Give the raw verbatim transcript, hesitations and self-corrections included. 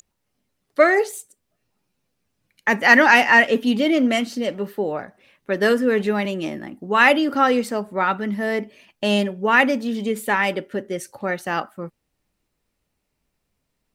first, I, I don't. I, I if you didn't mention it before, for those who are joining in, like, why do you call yourself Robin Hood, and why did you decide to put this course out for?